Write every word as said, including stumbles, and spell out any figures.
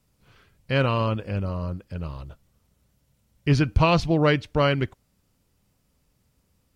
And on and on and on. Is it possible, writes Brian McQueen,